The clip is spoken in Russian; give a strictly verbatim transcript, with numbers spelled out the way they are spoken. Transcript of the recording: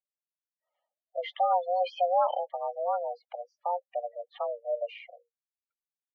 И что важнее всего, это возможность предстать перед лицом будущего.